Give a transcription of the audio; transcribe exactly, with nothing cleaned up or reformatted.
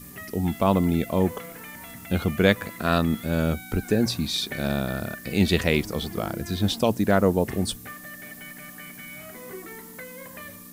op een bepaalde manier ook een gebrek aan uh, pretenties uh, in zich heeft, als het ware. Het is een stad die daardoor wat ons